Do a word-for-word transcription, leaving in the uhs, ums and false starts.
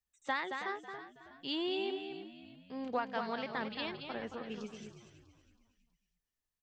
salsa y mm, guacamole también, por eso dijiste.